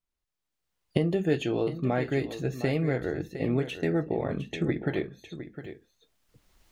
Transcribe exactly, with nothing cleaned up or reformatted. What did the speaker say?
Individuals migrate to the same rivers in which they were born to reproduce.